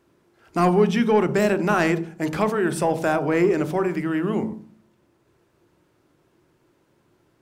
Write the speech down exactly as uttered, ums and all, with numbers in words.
Now, would you go to bed at night and cover yourself that way in a forty degree room?